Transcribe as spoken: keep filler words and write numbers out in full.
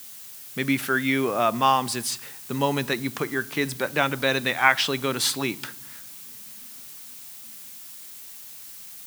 Maybe for you uh, moms, it's the moment that you put your kids down to bed and they actually go to sleep.